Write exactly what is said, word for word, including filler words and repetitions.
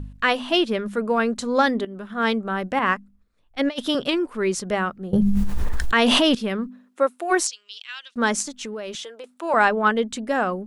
I hate him for going to London behind my back and making inquiries about me. I hate him for forcing me out of my situation before I wanted to go.